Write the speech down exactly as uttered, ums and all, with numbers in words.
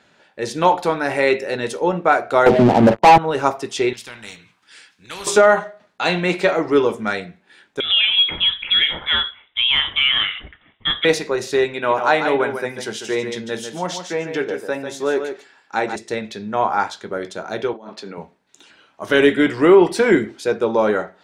is knocked on the head in his own back garden and the family have to change their name. No sir, I make it a rule of mine. They're basically saying, you know, I know when things are strange and there's more stranger that things look, I just tend to not ask about it. I don't want to know. A very good rule too, said the lawyer.